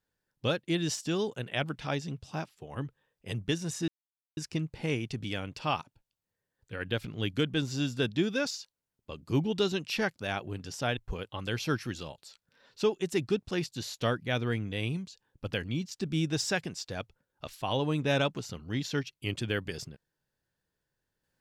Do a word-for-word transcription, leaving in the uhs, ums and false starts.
But it is still an advertising platform, and businesses can pay to be on top. There are definitely good businesses that do this, but Google doesn't check that when deciding to put on their search results. So it's a good place to start gathering names, but there needs to be the second step of following that up with some research into their business.